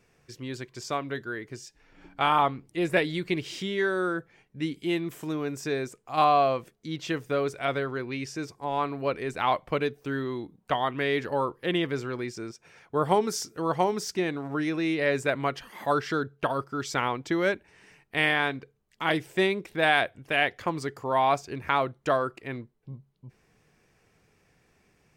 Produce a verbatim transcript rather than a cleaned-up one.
music to some degree, because um, is that you can hear the influences of each of those other releases on what is outputted through Gone Mage or any of his releases, where Homes where Homeskin really has that much harsher, darker sound to it. And I think that that comes across in how dark and